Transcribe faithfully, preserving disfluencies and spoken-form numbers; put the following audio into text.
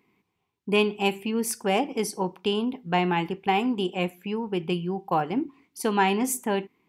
Then F U square is obtained by multiplying the F U with the U column. So minus thirty